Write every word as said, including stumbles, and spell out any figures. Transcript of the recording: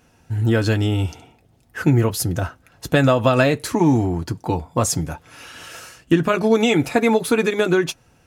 여전히 흥미롭습니다. 스펜더 발레의 True 듣고 왔습니다. 일팔구구 님, 테디 목소리 들으면 늘